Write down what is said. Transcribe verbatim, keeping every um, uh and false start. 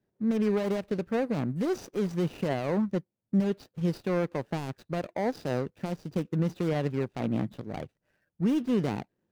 maybe right after the program. This is the show that notes historical facts, but also tries to take the mystery out of your financial life. We do that